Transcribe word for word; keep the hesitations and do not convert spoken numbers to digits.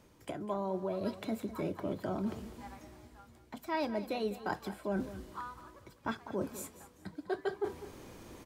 Get more awake as the day goes on. I tell you, my day is back to front. It's backwards.